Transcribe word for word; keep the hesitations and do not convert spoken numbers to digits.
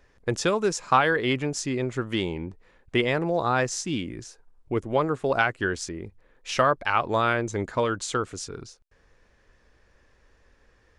Until this higher agency intervened, the animal eye sees, with wonderful accuracy, sharp outlines and colored surfaces.